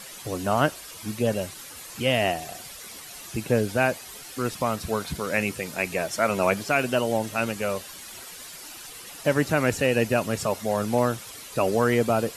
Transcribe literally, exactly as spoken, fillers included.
or not, you get a yeah, because that response works for anything, I guess. I don't know. I decided that a long time ago. Every time I say it, I doubt myself more and more. Don't worry about it.